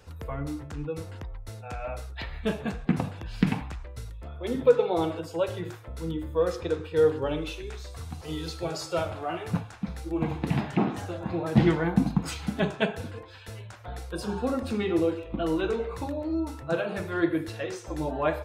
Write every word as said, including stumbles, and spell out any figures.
foam in them. Uh, when you put them on, it's like you when you first get a pair of running shoes and you just want to start running. You want to start gliding around. It's important to me to look a little cool. I don't have very good taste, but my wife